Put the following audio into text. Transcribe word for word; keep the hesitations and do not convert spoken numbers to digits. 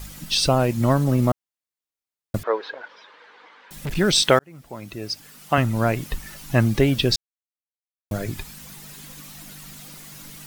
Each side normally must be the process. If your starting point is, I'm right, and they just right,